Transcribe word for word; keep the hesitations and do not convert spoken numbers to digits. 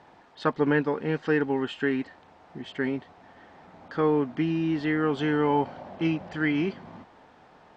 supplemental inflatable restraint restraint code B zero zero eight three.